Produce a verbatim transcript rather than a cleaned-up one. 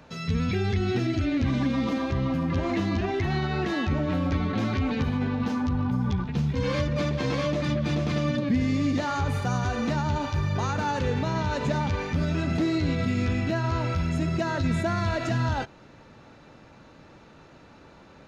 Biasanya para remaja berpikirnya sekali saja.